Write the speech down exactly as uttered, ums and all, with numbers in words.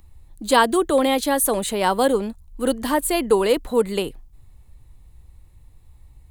जादूटोण्याच्या संशयावरून वृद्धाचे डोळे फोडले.